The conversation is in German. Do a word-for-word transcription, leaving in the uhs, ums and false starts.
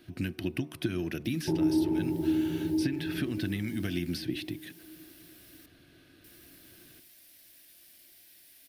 Produkte oder Dienstleistungen sind für Unternehmen überlebenswichtig.